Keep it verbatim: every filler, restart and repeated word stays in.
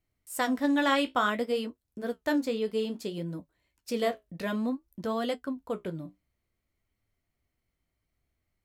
സംഘങ്ങളായി പാടുകയും നൃത്തം ചെയ്യുകയും ചെയ്യുന്നു, ചിലർ ഡ്രമ്മും ധോലക്കും കൊട്ടുന്നു.